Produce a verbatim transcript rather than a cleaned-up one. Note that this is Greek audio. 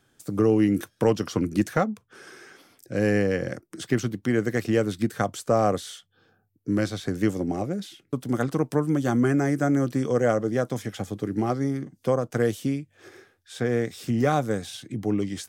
growing projects on GitHub. Ε, σκέψου ότι πήρε δέκα χιλιάδες GitHub stars μέσα σε δύο εβδομάδες. Το μεγαλύτερο πρόβλημα για μένα ήταν ότι, ωραία, παιδιά, το έφτιαξα αυτό το ρημάδι, τώρα τρέχει σε χιλιάδες υπολογιστές